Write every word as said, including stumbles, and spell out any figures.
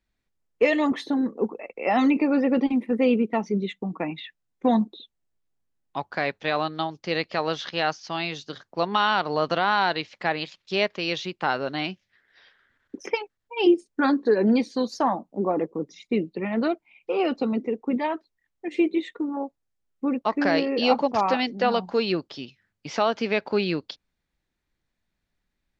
Eu não costumo. A única coisa que eu tenho que fazer é evitar sítios com cães. Ponto. Ok, para ela não ter aquelas reações de reclamar, ladrar e ficar irrequieta e agitada, né? Sim, é isso. Pronto, a minha solução, agora que eu desisti do treinador, é eu também ter cuidado nos sítios que vou. Porque, Ok, e o opá, comportamento dela não. com a Yuki? E se ela tiver com a Yuki?